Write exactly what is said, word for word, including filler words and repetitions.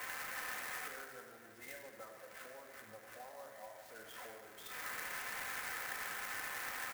There is a museum about the, for- the former officers' quarters.